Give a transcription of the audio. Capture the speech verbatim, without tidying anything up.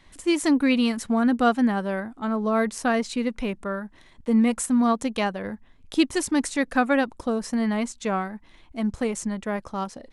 Put these ingredients one above another on a large size sheet of paper, then mix them well together. Keep this mixture covered up close in a nice jar and place in a dry closet.